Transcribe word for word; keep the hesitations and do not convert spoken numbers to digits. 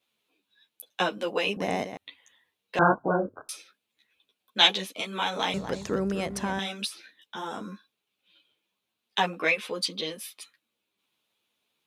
of the way that God works, not just in my life, but through me at times. Um, I'm grateful to just